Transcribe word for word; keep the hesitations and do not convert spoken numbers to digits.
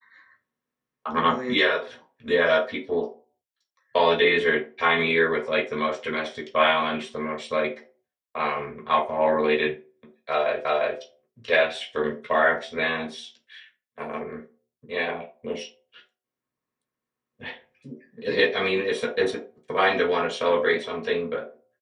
Uh, Really? yeah, yeah. People holidays are time of year with like the most domestic violence, the most like um, alcohol related uh, uh, deaths from car accidents. Um, yeah, there's, it, I mean, it's it's fine to want to celebrate something, but